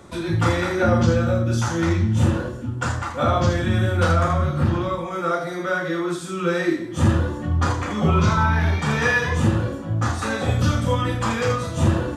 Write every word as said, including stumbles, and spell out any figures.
To the gate, I ran up the street. I waited an hour to cool off. When I came back, it was too late. You were lying, bitch. Said you took twenty pills.